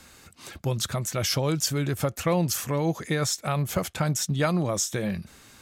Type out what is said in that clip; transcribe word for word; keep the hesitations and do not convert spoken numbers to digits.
Bundeskanzler Scholz will die Vertrauensfrage erst am fünfzehnten Januar stellen.